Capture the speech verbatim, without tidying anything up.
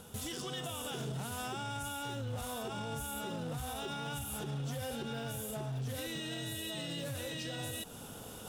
میخونی با من الله جل و علا.